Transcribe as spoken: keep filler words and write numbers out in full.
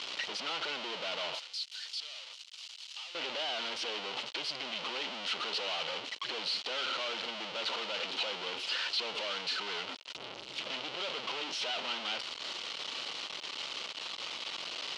it's not going to be a bad offense. So I look at that and I say, well, this is going to be great news for Chris Olave because Derek Carr is going to be the best quarterback he's played with so far in his career. And he put up a great stat line last